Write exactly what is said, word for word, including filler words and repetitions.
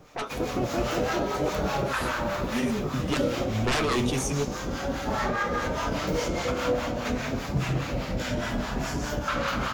Var ya kesin.